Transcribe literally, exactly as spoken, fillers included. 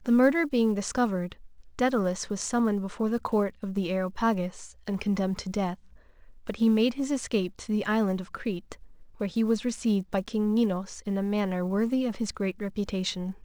The murder being discovered, Daedalus was summoned before the court of the Areopagus and condemned to death, but he made his escape to the island of Crete, where he was received by King Minos in a manner worthy of his great reputation.